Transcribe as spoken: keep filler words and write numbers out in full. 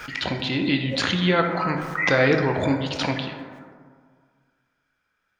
rhombique tronqué et du triacontaèdre rhombique tronqué.